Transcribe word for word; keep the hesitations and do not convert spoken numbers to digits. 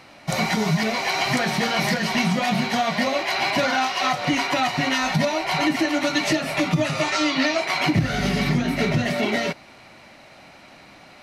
Fresh when I stretch these rhymes in cargo. Turn out, I peek up in agro. In the center of the chest, the breath I inhale.